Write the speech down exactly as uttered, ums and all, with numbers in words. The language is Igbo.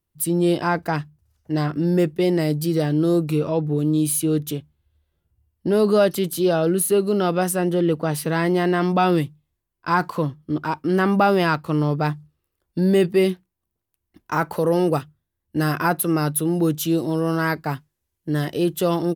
tinye aka na mmepe Naịjirịa n'oge ọ bụ onyeisi oche. N'oge ọchịchị ya, Olusegun Obasanjo lekwasịrị anya na mgbanwe akụ na mgbanwe akụ na ụba, mmepe akụrụngwa na atụmatụ mgbochi nrụrụ aka na ịchọ